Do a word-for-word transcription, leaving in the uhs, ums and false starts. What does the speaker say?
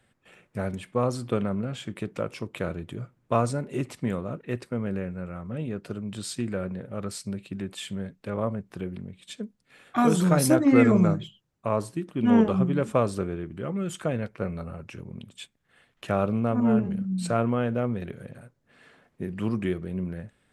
Yani bazı dönemler şirketler çok kâr ediyor. Bazen etmiyorlar. Etmemelerine rağmen yatırımcısıyla hani arasındaki iletişimi devam ettirebilmek için Az öz da olsa kaynaklarından, veriyorlar. az değil günde o daha bile Hmm. fazla verebiliyor ama öz kaynaklarından harcıyor bunun için. Kârından vermiyor. Hmm. Sermayeden veriyor yani. E, dur diyor benimle.